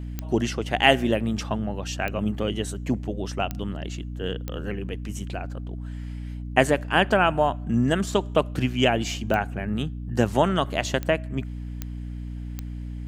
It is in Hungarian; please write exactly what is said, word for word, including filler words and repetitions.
akkor is, hogyha elvileg nincs hangmagassága, mint ahogy ez a tyúpogós lábdomnál is itt az előbb egy picit látható. Ezek általában nem szoktak triviális hibák lenni, de vannak esetek,